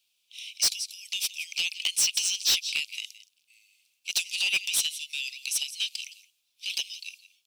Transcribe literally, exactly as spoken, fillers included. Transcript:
اس کو code of conduct and citizen شپ کہتے ہیں کہ جو مجھے نہیں پسند وہ میں اوروں کے ساتھ نہ کروں. ختم ہو گئی.